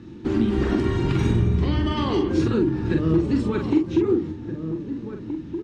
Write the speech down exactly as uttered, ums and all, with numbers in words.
I'm out! Is this what hit you?